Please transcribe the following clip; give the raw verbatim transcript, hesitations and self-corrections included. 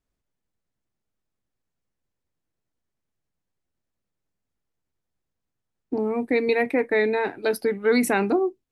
Ah, ok, mira que acá hay una, la estoy revisando.